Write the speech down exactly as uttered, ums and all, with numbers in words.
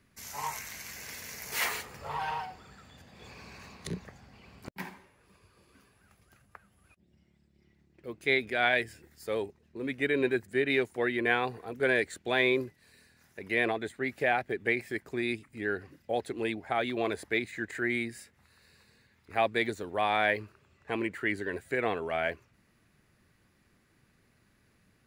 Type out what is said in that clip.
Okay guys, so let me get into this video for you now. I'm going to explain, again, I'll just recap it. Basically, you're ultimately how you want to space your trees, how big is a rye, how many trees are going to fit on a rye.